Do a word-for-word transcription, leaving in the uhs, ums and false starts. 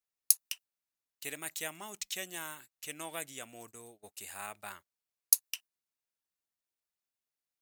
Kĩrĩma kĩa Mount Kenya kĩnogagia mũndũ gũkĩhamba.